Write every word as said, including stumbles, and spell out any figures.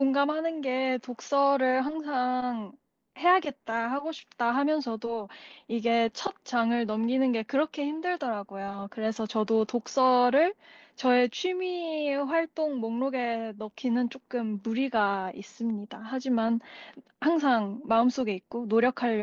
공감하는 게 독서를 항상 해야겠다, 하고 싶다 하면서도 이게 첫 장을 넘기는 게 그렇게 힘들더라고요. 그래서 저도 독서를 저의 취미 활동 목록에 넣기는 조금 무리가 있습니다. 하지만 항상 마음속에 있고 노력하려고